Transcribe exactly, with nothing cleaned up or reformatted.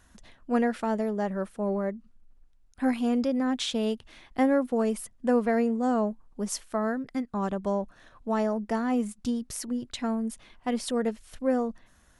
when her father led her forward. Her hand did not shake, and her voice, though very low, was firm and audible, while Guy's deep, sweet tones had a sort of thrill